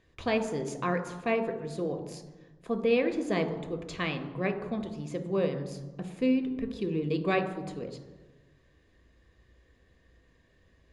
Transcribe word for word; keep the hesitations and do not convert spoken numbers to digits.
places are its favourite resorts, for there it is able to obtain great quantities of worms, a food peculiarly grateful to it.